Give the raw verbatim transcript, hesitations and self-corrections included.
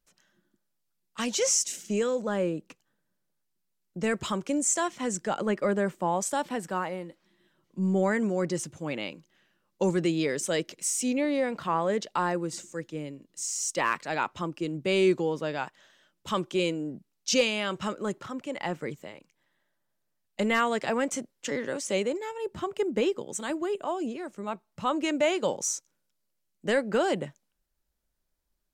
I just feel like their pumpkin stuff has got like, or their fall stuff has gotten more and more disappointing over the years. Like senior year in college, I was freaking stacked. I got pumpkin bagels. I got pumpkin jam, pump, like pumpkin everything. And now like I went to Trader Joe's today. They didn't have any pumpkin bagels. And I wait all year for my pumpkin bagels. They're good.